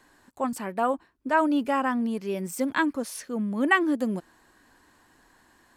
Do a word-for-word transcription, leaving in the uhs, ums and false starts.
कन्सार्टआव गावनि गारांनि रेन्जजों आंखौ सोमोनांहोदोंमोन।